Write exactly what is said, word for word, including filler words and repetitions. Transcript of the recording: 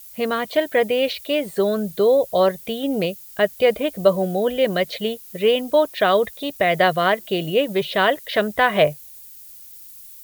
हिमाचल प्रदेश के ज़ोन दो और तीन में अत्यधिक बहुमूल्य मछली रेनबो ट्राउट की पैदावार के लिए विशाल क्षमता है।